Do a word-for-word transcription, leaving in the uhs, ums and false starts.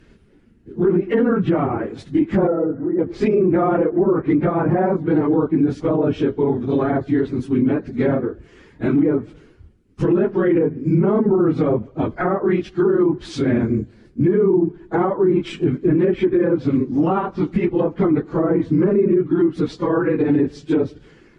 really energized because we have seen God at work, and God has been at work in this fellowship over the last year since we met together. And we have proliferated numbers of, of outreach groups and new outreach initiatives, and lots of people have come to Christ. Many new groups have started, and it's just